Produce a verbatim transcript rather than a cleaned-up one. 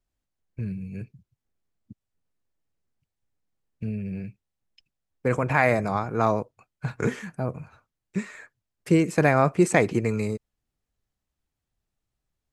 อืมอืมเป็นคนไทยอะเนาะเราเราพี่แสดงว่าพี่ใส่ทีหนึ่งนี้